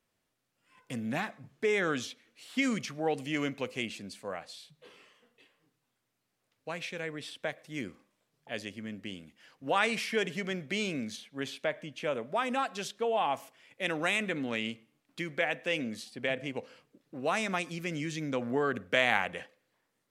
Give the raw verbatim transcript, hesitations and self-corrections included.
And that bears huge worldview implications for us. Why should I respect you as a human being? Why should human beings respect each other? Why not just go off and randomly do bad things to bad people? Why am I even using the word bad